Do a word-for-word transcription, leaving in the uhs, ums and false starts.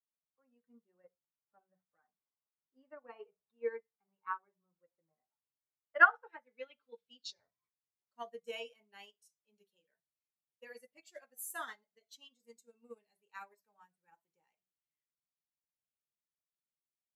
or you can do it from the front. Either way, it's geared and the hours move with the minutes. It also has a really cool feature called the day and night indicator. There is a picture of a sun that changes into a moon as the hours go on throughout the day.